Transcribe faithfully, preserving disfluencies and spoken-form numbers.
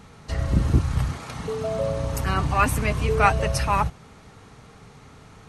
Um, awesome if you've got the top